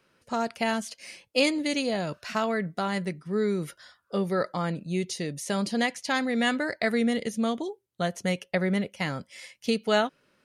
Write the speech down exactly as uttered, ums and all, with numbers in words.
podcast in video, powered by The Groove over on YouTube. So until next time, remember, every minute is mobile. Let's make every minute count. Keep well.